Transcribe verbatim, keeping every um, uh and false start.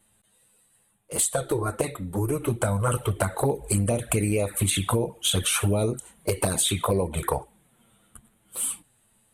Estatu batek burututa onartutako indarkeria fisiko, sexual eta psikologiko.